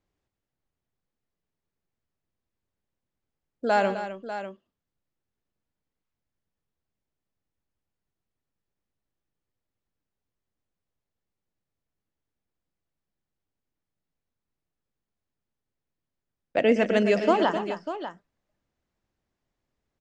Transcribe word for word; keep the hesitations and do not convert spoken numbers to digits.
Claro, claro, claro. Pero ¿y se prendió sola?